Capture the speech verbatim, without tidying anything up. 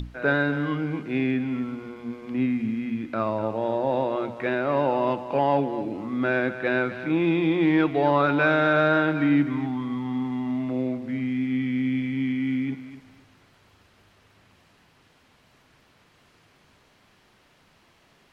إني أراك وقومك في ضلال مبين